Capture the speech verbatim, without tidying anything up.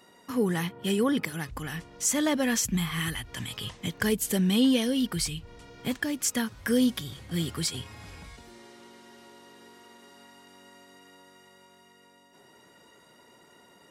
rahule ja julgeolekule. Sellepärast me hääletamegi, et kaitsta meie õigusi, et kaitsta kõigi õigusi.